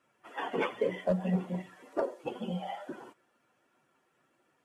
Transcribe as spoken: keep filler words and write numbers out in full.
Tristeza, tristeza.